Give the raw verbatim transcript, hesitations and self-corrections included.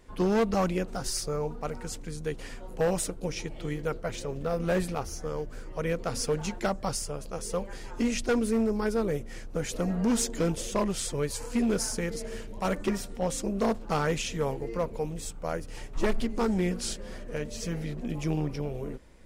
toda a orientação para que os presidentes possam constituir na questão da legislação, orientação de capacitação, e estamos indo mais além. Nós estamos buscando soluções financeiras para que eles possam dotar este órgão, PROCON municipais, de equipamentos é, de, de um... De um